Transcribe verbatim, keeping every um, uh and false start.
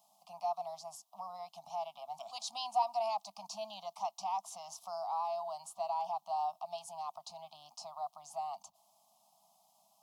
governors is we're very competitive, and which means I'm going to have to continue to cut taxes for Iowans that I have the amazing opportunity to represent.